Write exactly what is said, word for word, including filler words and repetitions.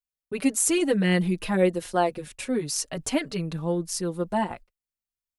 We could see the man who carried the flag of truce attempting to hold Silver back.